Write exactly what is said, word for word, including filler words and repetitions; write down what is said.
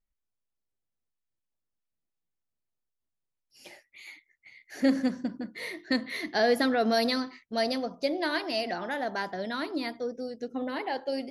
Ừ, xong rồi mời nhân mời nhân vật chính nói nè, đoạn đó là bà tự nói nha, tôi tôi tôi không nói đâu, tôi